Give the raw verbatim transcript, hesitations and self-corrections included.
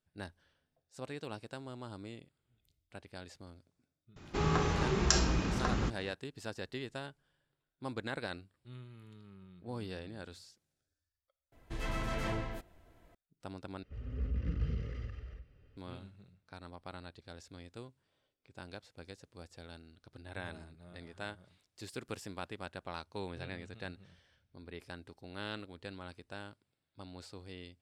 Nah, seperti itulah kita memahami radikalisme. Sangat menghayati, bisa jadi kita membenarkan. Hmm. Oh ya, ini harus teman-teman hmm. karena paparan radikalisme itu kita anggap sebagai sebuah jalan kebenaran, nah, dan kita justru bersimpati pada pelaku misalnya hmm. gitu, dan memberikan dukungan, kemudian malah kita memusuhi